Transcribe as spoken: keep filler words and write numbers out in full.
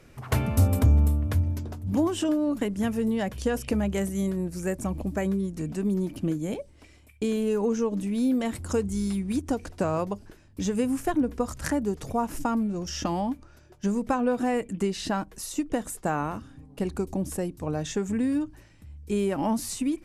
Bonjour et bienvenue à Kiosque Magazine. Vous êtes en compagnie de Dominique Meillet. Et aujourd'hui, mercredi huit octobre, je vais vous faire le portrait de trois femmes au chant. Je vous parlerai des chats superstars, quelques conseils pour la chevelure. Et ensuite,